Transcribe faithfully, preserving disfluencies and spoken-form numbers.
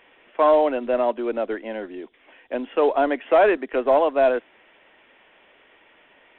phone, and then I'll do another interview. And so I'm excited because all of that is